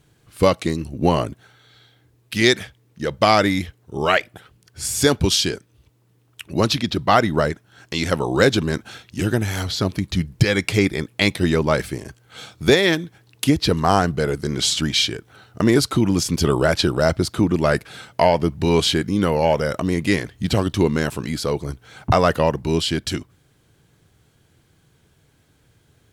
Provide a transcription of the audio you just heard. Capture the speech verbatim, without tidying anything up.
fucking one. Get your body right. Simple shit. Once you get your body right and you have a regimen, you're going to have something to dedicate and anchor your life in. Then get your mind better than the street shit. I mean, it's cool to listen to the ratchet rap. It's cool to like all the bullshit, you know, all that. I mean, again, you're talking to a man from East Oakland. I like all the bullshit too.